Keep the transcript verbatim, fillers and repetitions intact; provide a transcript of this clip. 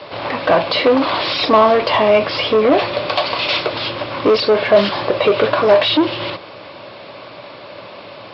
I've got two smaller tags here. These were from the paper collection.